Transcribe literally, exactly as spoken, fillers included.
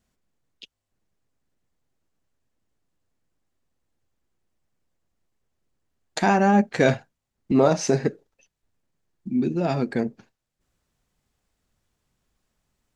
Caraca! Nossa, bizarro, cara.